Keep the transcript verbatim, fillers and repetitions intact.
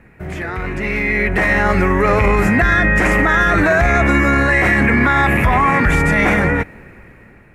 John Deere down the road, not just my love of the land or my farmer's tan.